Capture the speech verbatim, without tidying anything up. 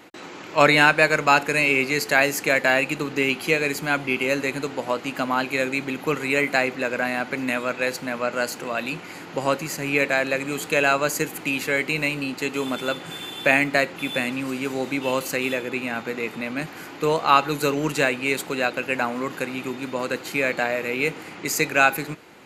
और यहाँ पे अगर बात करें एजे स्टाइल्स के अटायर की, तो देखिए अगर इसमें आप डिटेल देखें तो बहुत ही कमाल की लग रही है, बिल्कुल रियल टाइप लग रहा है। यहाँ पे नेवर रेस्ट नेवर रस्ट वाली बहुत ही सही अटायर लग रही है। उसके अलावा सिर्फ टी शर्ट ही नहीं, नीचे जो मतलब पैंट टाइप की पहनी हुई है वो भी बहुत सही लग रही है यहाँ पे देखने में। तो आप लोग ज़रूर जाइए, इसको जा कर के डाउनलोड करिए, क्योंकि बहुत अच्छी अटायर है ये। इससे ग्राफिक्स